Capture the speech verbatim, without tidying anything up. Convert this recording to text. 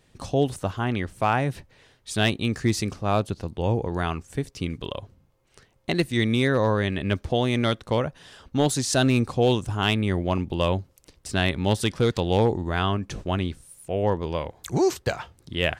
Cold with a high near five. Tonight, increasing clouds with a low around fifteen below. And if you're near or in Napoleon, North Dakota, mostly sunny and cold with a high near one below. Tonight, mostly clear with a low around twenty-four below. Woofda. Yeah,